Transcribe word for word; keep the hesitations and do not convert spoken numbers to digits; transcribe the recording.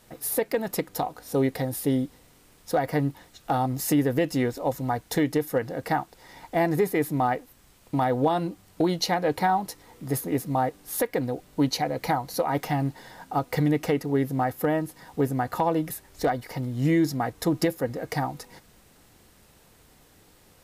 second TikTok, so you can see, so I can um, see the videos of my two different accounts. And this is my my one WeChat account. This is my second WeChat account, so I can uh, communicate with my friends, with my colleagues, so I can use my two different accounts.